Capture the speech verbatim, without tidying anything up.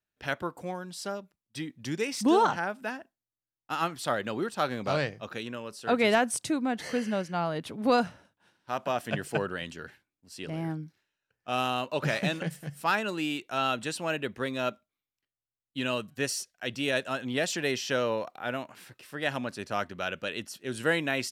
peppercorn sub. Do do they still Blah. have that? I'm sorry. No, we were talking about. Oh, yeah. Okay, you know what's. Okay, that's too much Quiznos knowledge. Whoa. Hop off in your Ford Ranger. We'll see you Damn. later. Um, okay, and finally, uh, just wanted to bring up, you know, this idea on yesterday's show. I don't forget how much they talked about it, but it's it was very nice